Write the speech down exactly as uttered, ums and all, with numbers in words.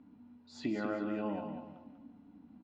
Sierra Leone,